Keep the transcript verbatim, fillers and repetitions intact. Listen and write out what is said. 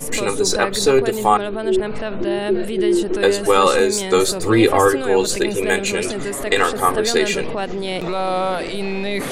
of this episode to find, as well as those three articles that he mentioned in our conversation.